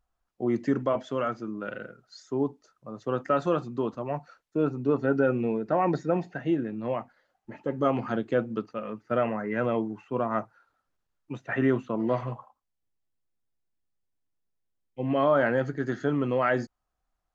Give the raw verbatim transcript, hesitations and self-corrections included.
ويطير بقى بسرعة الصوت ولا سرعة لا سرعة الضوء طبعا. سرعة الضوء فيقدر إنه طبعا، بس ده مستحيل لأن هو محتاج بقى محركات بط- بطريقة معينة وسرعة مستحيل يوصل لها. هم اه يعني هي فكرة الفيلم إن هو عايز